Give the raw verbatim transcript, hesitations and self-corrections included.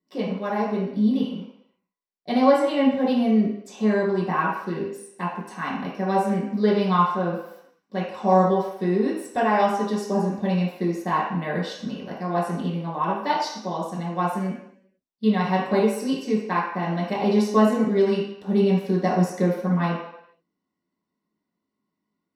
at what I've been eating. And I wasn't even putting in terribly bad foods at the time. Like I wasn't living off of like horrible foods, but I also just wasn't putting in foods that nourished me. Like I wasn't eating a lot of vegetables, and I wasn't, you know, I had quite a sweet tooth back then. Like I just wasn't really putting in food that was good for my